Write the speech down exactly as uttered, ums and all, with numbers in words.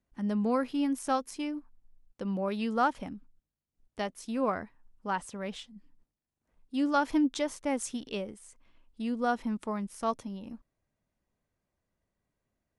And the more he insults you, the more you love him. That's your laceration. You love him just as he is. You love him for insulting you.